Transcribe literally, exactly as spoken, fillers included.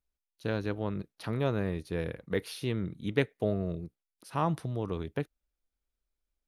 제가 저번 작년에 이제 맥심 이백 봉 사은품으로 이 백